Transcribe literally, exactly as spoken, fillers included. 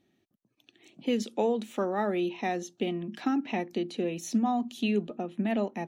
His old Ferrari has been compacted to a small cube of metal at